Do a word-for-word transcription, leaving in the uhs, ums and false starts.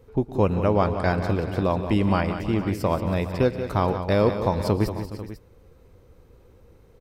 ผู้คนระหว่างการเฉลิมฉลองปีใหม่ที่รีสอร์ทในเทือกเขาแอลป์ของสวิส